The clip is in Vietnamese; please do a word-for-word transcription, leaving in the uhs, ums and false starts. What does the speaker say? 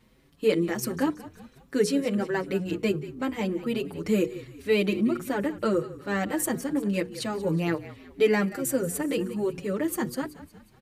Hiện đã xuống cấp, cử tri huyện Ngọc Lặc đề nghị tỉnh ban hành quy định cụ thể về định mức giao đất ở và đất sản xuất nông nghiệp cho hộ nghèo để làm cơ sở xác định hộ thiếu đất sản xuất.